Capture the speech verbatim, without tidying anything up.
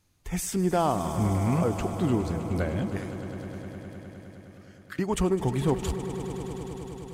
됐습니다. 음. 아유, 촉도 좋으세요. 네. 네. 그리고 저는 거기서